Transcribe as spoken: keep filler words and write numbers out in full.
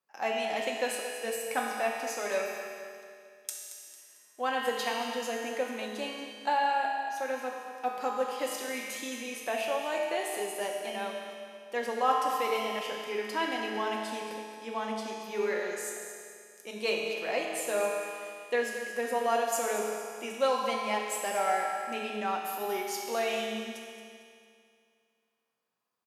I mean, I think this this comes back to sort of one of the challenges, I think, of making uh, sort of a, a public history T V special like this is that, you know, there's a lot to fit in in a short period of time, and you want to keep you want to keep viewers engaged, right? So there's there's a lot of sort of these little vignettes that are maybe not fully explained.